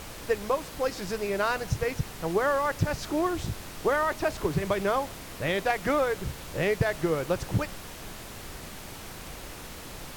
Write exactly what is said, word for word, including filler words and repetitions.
than most places in the United States. And where are our test scores? Where are our test scores? Anybody know? They ain't that good. They ain't that good. Let's quit